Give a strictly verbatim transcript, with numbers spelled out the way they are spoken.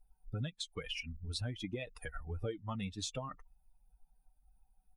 The next question was how to get there without money to start with.